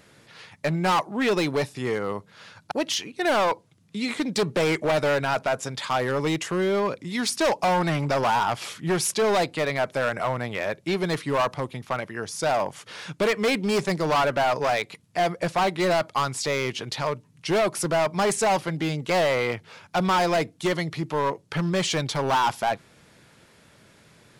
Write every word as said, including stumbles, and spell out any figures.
and not really with you, which, you know, you can debate whether or not that's entirely true. You're still owning the laugh. You're still, like, getting up there and owning it, even if you are poking fun at yourself. But it made me think a lot about, like, if I get up on stage and tell jokes about myself and being gay, am I, like, giving people permission to laugh at?